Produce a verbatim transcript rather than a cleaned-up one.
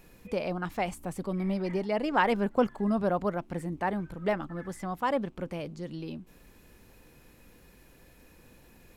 È una festa, secondo me, vederli arrivare. Per qualcuno però può rappresentare un problema. Come possiamo fare per proteggerli?